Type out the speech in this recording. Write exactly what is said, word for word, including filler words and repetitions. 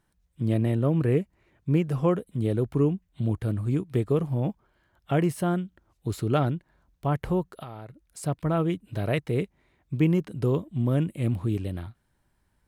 ᱧᱮᱱᱮᱞᱚᱢ ᱨᱮ ᱢᱤᱫᱦᱚᱲ ᱧᱮᱞᱩᱯᱨᱩᱢ ᱢᱩᱴᱷᱟᱹᱱ ᱦᱩᱭᱩᱜ ᱵᱮᱜᱚᱨ ᱦᱚᱸ ᱟᱹᱲᱤᱥᱟᱱ, ᱩᱥᱩᱞᱟᱱ ᱯᱟᱴᱷᱚᱠ ᱟᱨ ᱥᱟᱯᱲᱟᱣᱤᱡ ᱫᱟᱨᱟᱭᱛᱮ ᱵᱤᱱᱤᱛ ᱫᱚ ᱢᱟᱹᱱ ᱮᱢ ᱦᱩᱭ ᱞᱮᱱᱟ ᱾